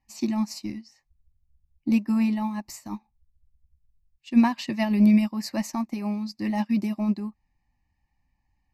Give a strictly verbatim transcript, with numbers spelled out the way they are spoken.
silencieuse, les goélands absents. Je marche vers le numéro soixante et onze de la rue des Rondeaux.